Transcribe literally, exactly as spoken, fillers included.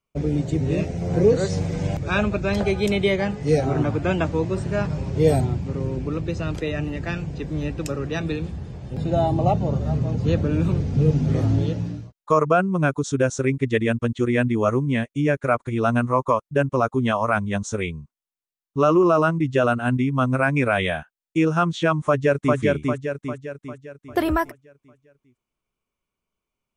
beli chip ya. Terus kan pertanyaan kayak gini dia kan, yeah. baru aku tahu nggak fokus kah? Iya. Yeah. Nah, baru berlebih sampai anunya kan chipnya itu baru diambil. Sudah melapor? Iya belum. Belum. belum. Ya. Korban mengaku sudah sering kejadian pencurian di warungnya, ia kerap kehilangan rokok, dan pelakunya orang yang sering lalu lalang di Jalan Andi Mangerangi Raya. Ilham Syam, Fajar T V. Terima kasih.